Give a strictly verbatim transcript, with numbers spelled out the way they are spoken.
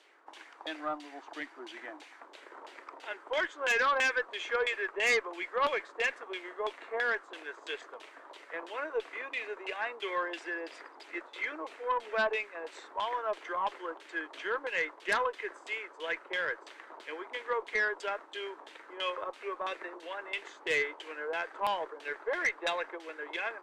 and run little sprinklers again. Unfortunately, I don't have it to show you today, but we grow extensively. We grow carrots in this system. And one of the beauties of the Eindor is that it's, it's uniform wetting and it's small enough droplet to germinate delicate seeds like carrots. And we can grow carrots up to, you know, up to about the one inch stage when they're that tall. And they're very delicate when they're young.